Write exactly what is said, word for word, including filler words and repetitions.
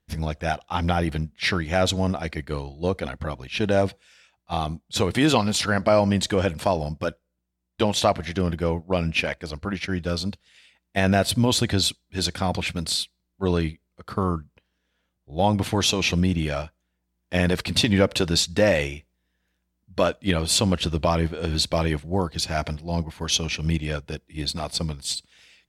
anything like that. I'm not even sure he has one. I could go look, and I probably should have. Um, so if he is on Instagram, by all means, go ahead and follow him, but don't stop what you're doing to go run and check, because I'm pretty sure he doesn't. And that's mostly because his accomplishments really occurred long before social media and have continued up to this day. But, you know, so much of the body of his body of work has happened long before social media that he is not someone that's